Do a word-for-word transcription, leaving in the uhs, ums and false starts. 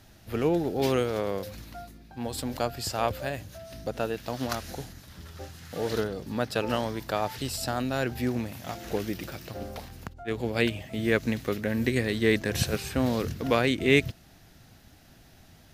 Vlog. और मौसम काफ़ी साफ़ है, बता देता हूँ आपको। और मैं चल रहा हूँ अभी काफ़ी शानदार व्यू में, आपको अभी दिखाता हूँ। देखो भाई, ये अपनी पगडंडी है, ये इधर सरसों। और भाई एक